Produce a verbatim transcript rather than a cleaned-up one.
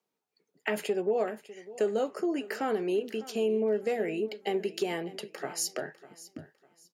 After the war, the local economy became more varied and began to prosper.